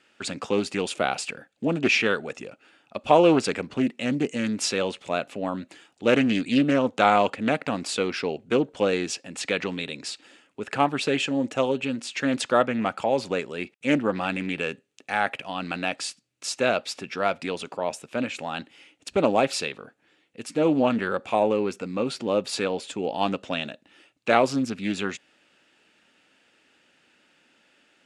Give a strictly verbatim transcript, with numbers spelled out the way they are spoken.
and close deals faster. Wanted to share it with you. Apollo is a complete end-to-end sales platform, letting you email, dial, connect on social, build plays, and schedule meetings. With conversational intelligence transcribing my calls lately and reminding me to act on my next steps to drive deals across the finish line, it's been a lifesaver. It's no wonder Apollo is the most loved sales tool on the planet. Thousands of users